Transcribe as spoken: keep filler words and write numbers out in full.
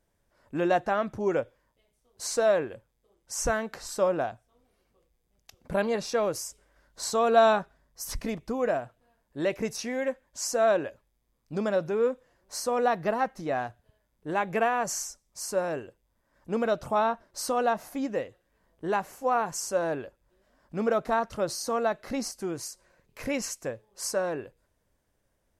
Le latin pour seul, cinq sola. Première chose, sola scriptura, l'écriture seule. Numéro deux, sola gratia, la grâce seule. Numéro trois, sola fide, la foi seule. Numéro quatre, sola Christus, Christ seul.